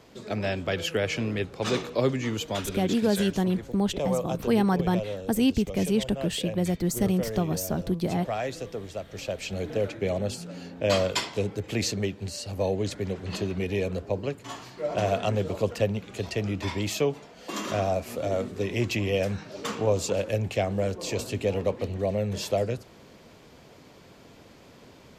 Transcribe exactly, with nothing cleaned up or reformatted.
Ezt kell igazítani, most ez van folyamatban. Az építkezést a községvezető szerint tavasszal tudja el. was uh, in camera just to get it up and running and started.